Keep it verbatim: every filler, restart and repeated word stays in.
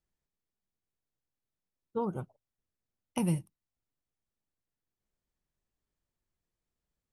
Doğru. Evet.